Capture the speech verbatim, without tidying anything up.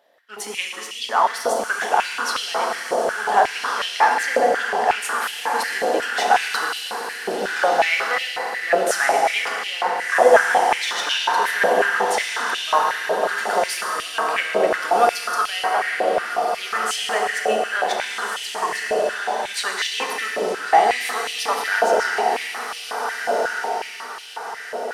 Und sie hält es nicht aus, dass sie beim Schlachten so leid und hat sich der ganze Welt und ganzen Fokus mit dem Schlachthöfen. Mittlerweile werden zwei Drittel aller heimischen Schlachthöfe in Konzepten gebaut und die Kostenrückkehr mit Robots und so weiter nehmen sie, wenn es geht, Schlachthöfe zu konzipieren. Und so entsteht durch den reinen Fokus auf das